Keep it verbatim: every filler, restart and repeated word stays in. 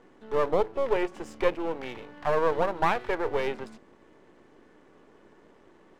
There are multiple ways to schedule a meeting. However, one of my favorite ways is to